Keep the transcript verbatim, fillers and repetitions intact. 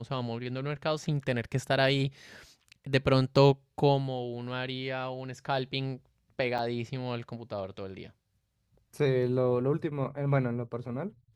o sea, vamos viendo el mercado sin tener que estar ahí de pronto como uno haría un scalping pegadísimo al computador todo el día. Sí, lo, lo último, eh, bueno, en lo personal.